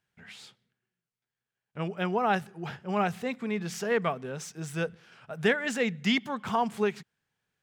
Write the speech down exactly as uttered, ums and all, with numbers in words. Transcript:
And, and, what I, and what I think we need to say about this is that there is a deeper conflict